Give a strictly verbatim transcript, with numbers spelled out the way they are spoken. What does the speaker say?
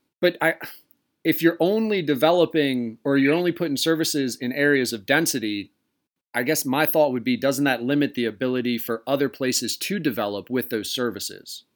but I, if you're only developing or you're only putting services in areas of density, I guess my thought would be, doesn't that limit the ability for other places to develop with those services?